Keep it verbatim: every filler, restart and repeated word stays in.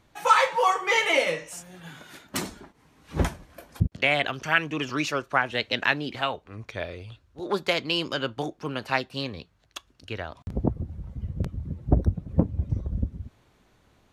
Five more minutes! Dad, I'm trying to do this research project and I need help. Okay. What was that name of the boat from the Titanic? Get out.